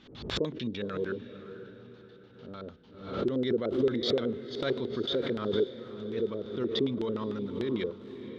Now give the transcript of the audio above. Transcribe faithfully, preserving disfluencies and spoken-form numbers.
function generator. Uh, we only get about thirty-seven cycles per second out of it. We get about thirteen going on in the video.